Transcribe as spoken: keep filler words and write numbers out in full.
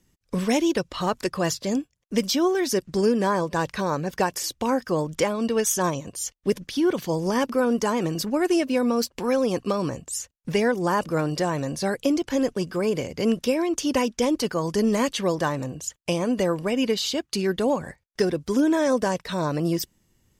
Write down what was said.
Ready to pop the question? The jewelers at Blue Nile dot com have got sparkle down to a science with beautiful lab-grown diamonds worthy of your most brilliant moments. Their lab-grown diamonds are independently graded and guaranteed identical to natural diamonds, and they're ready to ship to your door. Go to Blue Nile dot com and use